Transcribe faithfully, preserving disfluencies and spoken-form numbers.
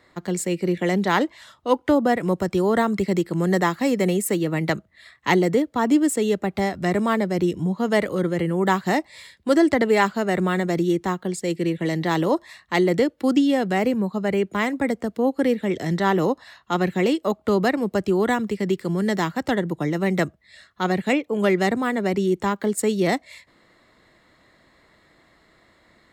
தாக்கல் செய்கிறீர்கள் என்றால் அக்டோபர் முப்பத்தி ஓராம் திகதிக்கு முன்னதாக இதனை செய்ய வேண்டும். அல்லது பதிவு செய்யப்பட்ட வருமான வரி முகவர் ஒருவரின் ஊடாக முதல் தடவையாக வருமான வரியை தாக்கல் செய்கிறீர்கள் என்றாலோ அல்லது புதிய வரி முகவரை பயன்படுத்த போகிறீர்கள் என்றாலோ அவர்களை அக்டோபர் முப்பத்தி ஓராம் திகதிக்கு முன்னதாக தொடர்பு கொள்ள வேண்டும். அவர்கள் உங்கள் வருமான வரியை தாக்கல் செய்ய